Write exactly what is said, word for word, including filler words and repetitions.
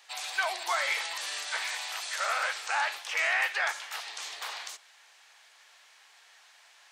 No way! Curse that kid!